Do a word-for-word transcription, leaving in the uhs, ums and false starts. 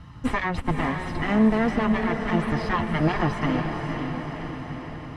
Serves the best, and there's no better place to shop than the other side.